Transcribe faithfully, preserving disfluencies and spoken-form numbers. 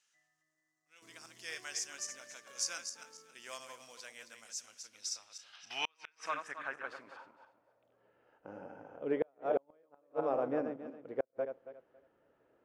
오늘 우리가 함께 말씀을 생각할 것은 요한복음 오 장에 있는 말씀을 통해서 무엇을 선택할 것인가. 아, 우리가 영어로 말하면 우리가